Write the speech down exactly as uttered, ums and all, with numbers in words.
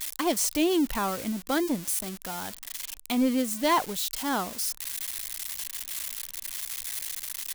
I have staying power in abundance, thank God, and it is that which tells.